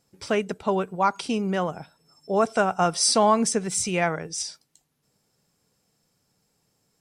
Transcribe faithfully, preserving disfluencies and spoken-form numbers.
played the poet Joaquin Miller, author of Songs of the Sierras.